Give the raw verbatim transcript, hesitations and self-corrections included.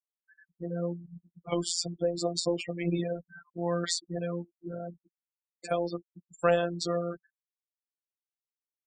you know, posts some things on social media, or, you know, uh, tells friends or